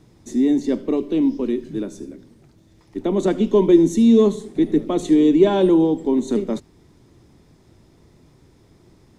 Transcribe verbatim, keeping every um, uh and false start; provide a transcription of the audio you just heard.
Presidencia pro tempore de la CELAC. Estamos aquí convencidos que este espacio de diálogo, concertación,